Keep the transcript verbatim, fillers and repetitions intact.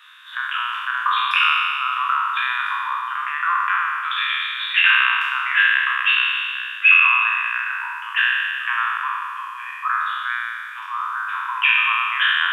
Pracuje nowa, całkowicie nowa nawierzchnia.